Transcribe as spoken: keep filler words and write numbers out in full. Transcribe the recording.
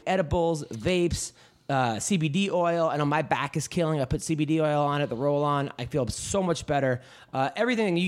edibles, vapes, uh, C B D oil. I know my back is killing. I put C B D oil on it, the roll-on. I feel so much better. Uh, everything you